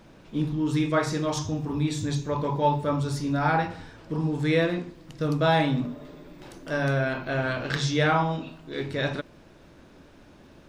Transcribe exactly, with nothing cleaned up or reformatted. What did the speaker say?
Inclusive vai ser nosso compromisso neste protocolo que vamos assinar, promover também a, a região que